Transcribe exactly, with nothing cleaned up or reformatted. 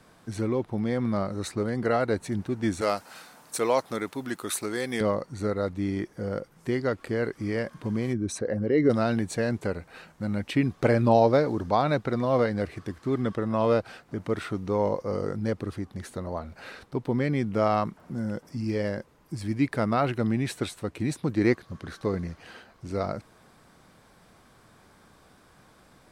zelo pomembno za Slovenj Gradec in tudi za celotno Republiko Slovenijo zaradi tega, ker je pomeni, da se en regionalni center na način prenove, urbane prenove in arhitekturne prenove, da je prišel do neprofitnih stanovanj. To pomeni, da je z vidika našega ministrstva, ki nismo direktno pristojni za